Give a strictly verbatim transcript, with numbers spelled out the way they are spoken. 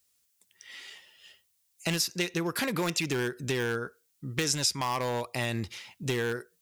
And it's, they, they were kind of going through their, their business model and their